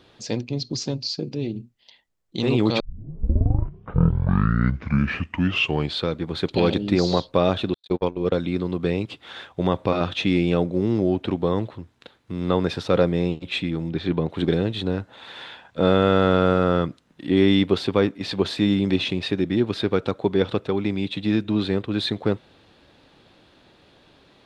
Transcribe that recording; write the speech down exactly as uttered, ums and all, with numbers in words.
cento e quinze por cento do C D I. E Tem no último entre instituições, sabe? Você pode É ter uma isso. parte do seu valor ali no Nubank, uma parte em algum outro banco, não necessariamente um desses bancos grandes, né? Ah, e você vai, e se você investir em C D B, você vai estar coberto até o limite de duzentos e cinquenta